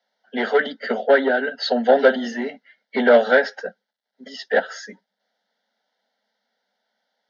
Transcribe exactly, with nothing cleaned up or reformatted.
Les reliques royales sont vandalisées et leurs restes dispersés.